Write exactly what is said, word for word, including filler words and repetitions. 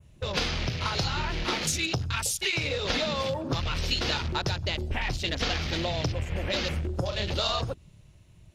I lie, I cheat, I steal. Yo, mamacita, I got that passion that's lasting long. Los mujeres fall in love with